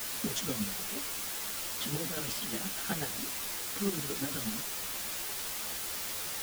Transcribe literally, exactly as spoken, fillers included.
もちろんのこと地方話や花火プールなどの